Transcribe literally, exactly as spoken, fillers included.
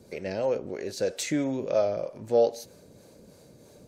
right now. It, it's a two uh, volts